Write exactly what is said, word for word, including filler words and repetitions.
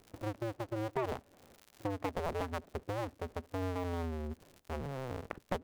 Función facilitaria. Son categorías de actividad que se fundan en, en aspectos